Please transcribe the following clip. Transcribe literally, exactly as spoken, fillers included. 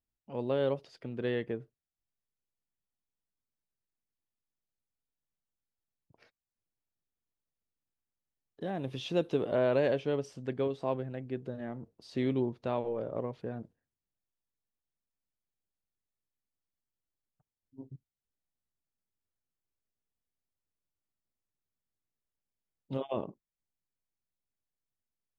والله رحت اسكندرية كده. يعني في الشتاء بتبقى رايقة شوية، بس ده الجو صعب هناك جدا يا عم، سيول وبتاع وقرف يعني. اه.